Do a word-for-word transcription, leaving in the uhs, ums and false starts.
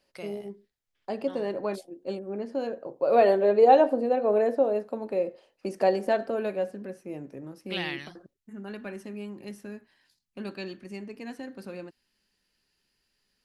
Mm, que Hay que no. tener, bueno, el Congreso de, bueno, en realidad la función del Congreso es como que fiscalizar todo lo que hace el presidente, ¿no? Si el Claro. Congreso no le parece bien eso, lo que el presidente quiere hacer, pues obviamente.